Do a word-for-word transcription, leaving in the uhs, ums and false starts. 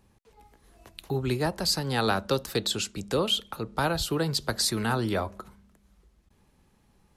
Obligat a assenyalar tot fet sospitós, el pare surt a inspeccionar el lloc.